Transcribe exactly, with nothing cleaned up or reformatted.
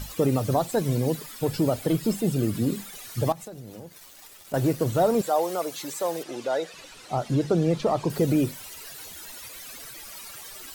ktorý má dvadsať minút, počúva tritisíc ľudí, dvadsať minút, tak je to veľmi zaujímavý číselný údaj a je to niečo ako keby